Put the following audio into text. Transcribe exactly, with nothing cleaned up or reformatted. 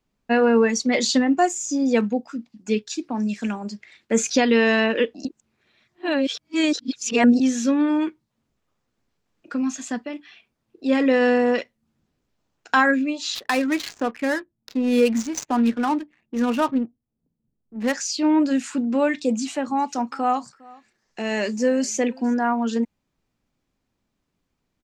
Ouais, ouais, ouais. Mais je sais même pas s'il y a beaucoup d'équipes en Irlande. Parce qu'il y a le. Euh, Ils ont. Comment ça s'appelle? Il y a le Irish, Irish Soccer qui existe en Irlande. Ils ont genre une version de football qui est différente encore euh, de celle qu'on a en général.